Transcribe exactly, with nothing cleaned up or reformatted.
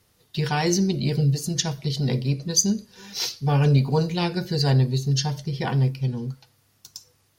Die Reise mit ihren wissenschaftlichen Ergebnissen waren die Grundlage für seine wissenschaftliche Anerkennung.